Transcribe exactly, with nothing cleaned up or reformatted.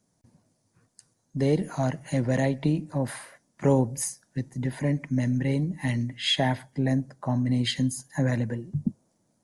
There are a variety of probes with different membrane and shaft length combinations available.